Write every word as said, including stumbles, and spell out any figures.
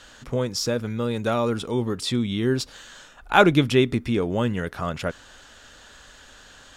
two point seven million dollars over two years. I would give J P P a one-year contract.